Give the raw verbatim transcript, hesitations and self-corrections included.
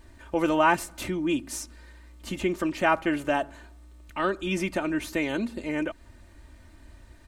Over the last two weeks, teaching from chapters that aren't easy to understand and